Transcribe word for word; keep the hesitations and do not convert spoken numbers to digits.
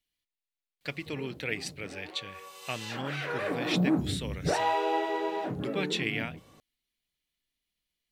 Capitolul treisprezece. Amnon curvește cu soră sa. După aceea,